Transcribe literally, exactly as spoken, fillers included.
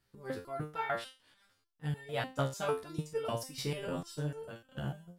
wordt het worden paars. Uh, ja, dat zou ik dan niet willen adviseren als uh, uh,